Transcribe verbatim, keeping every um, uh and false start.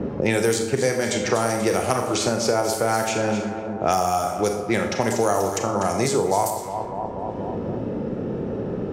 You know, there's a commitment to try and get one hundred percent satisfaction uh, with, you know, twenty-four hour turnaround. These are lost